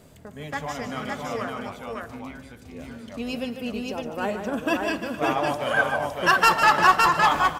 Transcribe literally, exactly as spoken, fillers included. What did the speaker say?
Perfection no, no, no, no, no, no, fifteen years, fifteen years. You even feed each other, right?